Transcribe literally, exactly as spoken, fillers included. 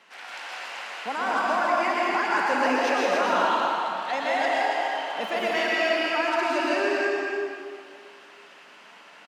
When I was born again, I got the nature of God. Amen. If any man